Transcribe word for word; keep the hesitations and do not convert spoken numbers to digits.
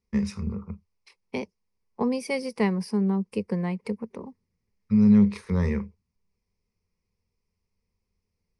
ね、そんな、え、お店自体もそんな大きくないってこと？そんなに大きくないよ。